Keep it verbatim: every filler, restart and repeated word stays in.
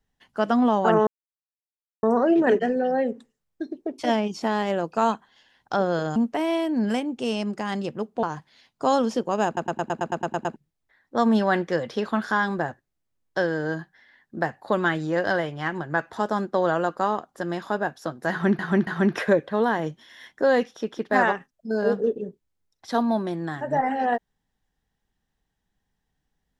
ก็ต้องรอวันอ๋ออ๋อเอ้ยเหมือนกันเลย ใช่ใช่แล้วก็เออเต้นเล่นเกมการเหยียบลูกโป่งอะก็รู้สึกว่าแบบแบบแบบแบบแบบแบบแบบแบบเรามีวันเกิดที่ค่อนข้างแบบเออแบบคนมาเยอะอะไรเงี้ยเหมือนแบบพอตอนโตแล้วเราก็จะไม่ค่อยแบบสนใจวันวันวันเกิดเท่าไหร่ก็เลยคิดคิดไปค่ะว่าเอออืมอืมอืมชอบโมเมนต์นั้นเข้าใจเลย